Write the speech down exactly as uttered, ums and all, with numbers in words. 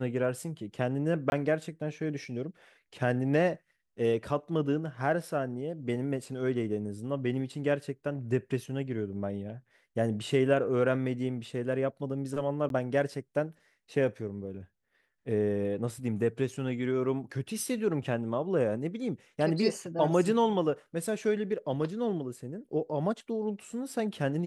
girersin ki kendine, ben gerçekten şöyle düşünüyorum. Kendine e, katmadığın her saniye, benim için öyleydi en azından. Benim için gerçekten depresyona giriyordum ben ya. Yani bir şeyler öğrenmediğim, bir şeyler yapmadığım bir zamanlar ben gerçekten şey yapıyorum böyle. E, nasıl diyeyim, depresyona giriyorum. Kötü hissediyorum kendimi abla ya. Ne bileyim. Yani Kötü bir amacın hissedersin. olmalı. Mesela şöyle bir amacın olmalı senin. O amaç doğrultusunda sen kendini